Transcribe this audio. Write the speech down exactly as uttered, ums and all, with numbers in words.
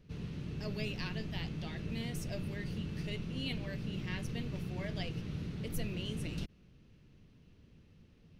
a way out of that darkness of where he could be and where he has been before, like, it's amazing.